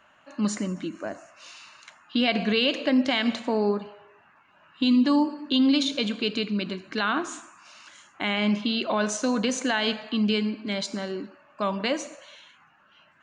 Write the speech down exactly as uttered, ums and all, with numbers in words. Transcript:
Muslim people. He had great contempt for Hindu English educated middle class, and he also disliked Indian National Congress.